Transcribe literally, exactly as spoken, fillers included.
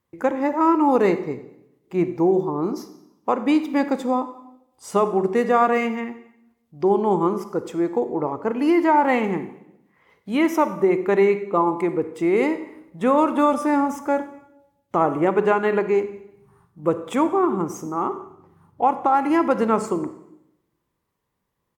کر حیران ہو رہے تھے کہ دو ہنس اور بیچ میں کچھوا سب اڑتے جا رہے ہیں۔ دونوں ہنس کچھوے کو اڑا کر لیے جا رہے ہیں۔ یہ سب دیکھ کر ایک گاؤں کے بچے زور زور سے ہنس کر تالیاں بجانے لگے۔ بچوں کا ہنسنا اور تالیاں بجنا سن